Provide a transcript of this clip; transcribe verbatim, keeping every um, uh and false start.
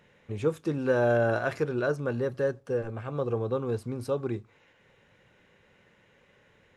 يعني شفت ال- اخر الازمه اللي هي بتاعت محمد رمضان وياسمين صبري.